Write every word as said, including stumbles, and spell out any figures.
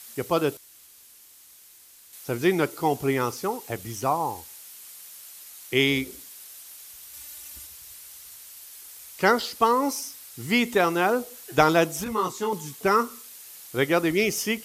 Il n'y a pas de... Ça veut dire que notre compréhension est bizarre. Et quand je pense vie éternelle, dans la dimension du temps, regardez bien ici,